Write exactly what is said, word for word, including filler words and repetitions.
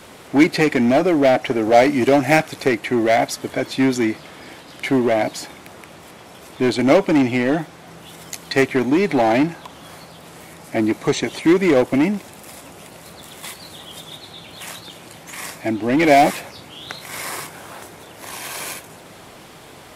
We take another wrap to the right. You don't have to take two wraps, but that's usually two wraps. There's an opening here. Take your lead line and you push it through the opening and bring it out.